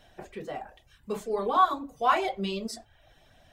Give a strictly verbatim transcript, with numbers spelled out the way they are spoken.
after that. Before long, quiet means